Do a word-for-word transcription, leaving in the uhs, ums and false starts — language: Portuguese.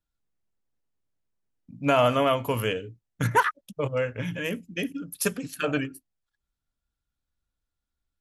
Não, não é um coveiro. Que horror. Eu nem, nem tinha pensado nisso.